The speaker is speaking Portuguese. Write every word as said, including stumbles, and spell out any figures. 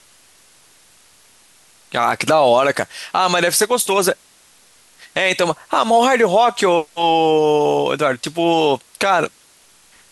Ah, que da hora, cara. Ah, mas deve ser gostoso. É, então. Ah, mas o hard rock, ô, ô, Eduardo, tipo, cara.